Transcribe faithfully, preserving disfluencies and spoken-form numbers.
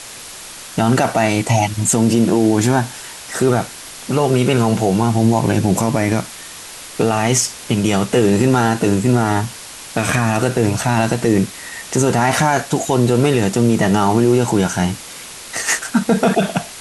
ย้อนกลับไปแทนซงจินอูใช่ป่ะคือแบบโลกนี้เป็นของผมอะผมบอกเลยผมเข้าไปก็ไลฟ์อย่างเดียวตื่นขึ้นมาตื่นขึ้นมาก็ฆ่าแล้วก็ตื่นฆ่าแล้วก็ตื่นจนสุดท้ายฆ่าทุกคนจนไม่เหลือจนมีแต่เงาไม่รู้จะคุยกับใคร